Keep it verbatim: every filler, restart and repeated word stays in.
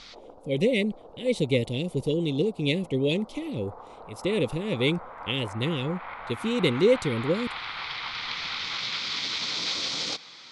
For then I shall get off with only looking after one cow, instead of having, as now, to feed and litter and what